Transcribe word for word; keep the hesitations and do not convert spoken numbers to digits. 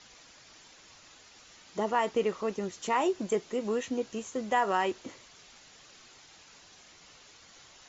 Давай переходим в чай, где ты будешь мне писать давай.